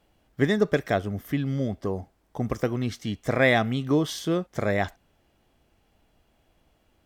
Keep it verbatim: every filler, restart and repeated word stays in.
Vedendo per caso un film muto con protagonisti tre amigos, tre attori,